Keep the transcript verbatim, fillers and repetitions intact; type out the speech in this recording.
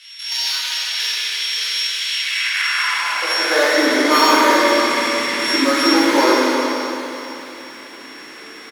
Back to the power deck, submersible coil.